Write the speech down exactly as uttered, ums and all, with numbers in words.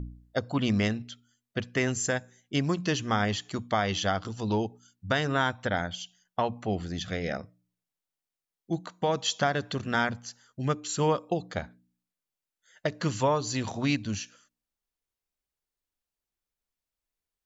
acolhimento, pertença e muitas mais que o Pai já revelou bem lá atrás ao povo de Israel. O que pode estar a tornar-te uma pessoa oca? A que vozes e ruídos